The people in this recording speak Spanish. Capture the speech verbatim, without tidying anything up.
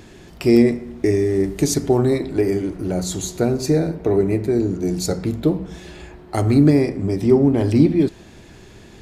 que, eh, que se pone le, la sustancia proveniente del, del sapito. A mí me, me dio un alivio.